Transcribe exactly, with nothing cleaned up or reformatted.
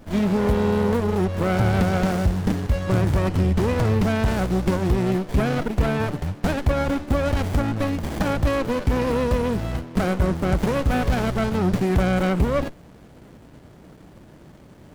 Vivo pra, mas é que deu errado. Ganhei o que obrigado. Agora o coração tem que saber beber, pra não fazer babá, pra não tirar amor.